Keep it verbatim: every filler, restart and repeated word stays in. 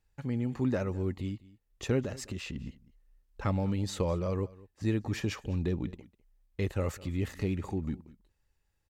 میلیون پول در آوردی؟ چرا دست کشیدی؟ تمام این سوالا رو زیر گوشش خونده بودیم. اعترافگیری خیلی خوبی بود.